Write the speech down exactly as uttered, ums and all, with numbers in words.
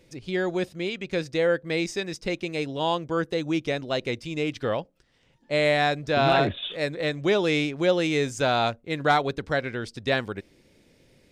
Here with me because Derek Mason is taking a long birthday weekend like a teenage girl. And uh, nice. and and Willie Willie is uh, en route with the Predators to Denver.